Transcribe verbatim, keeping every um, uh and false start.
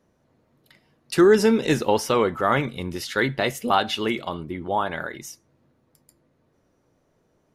Tourism is also a growing industry based largely on the wineries.